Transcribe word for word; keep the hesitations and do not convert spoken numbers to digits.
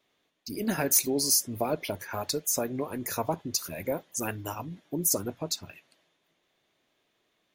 Die inhaltslosesten Wahlplakate zeigen nur einen Krawattenträger, seinen Namen und seine Partei.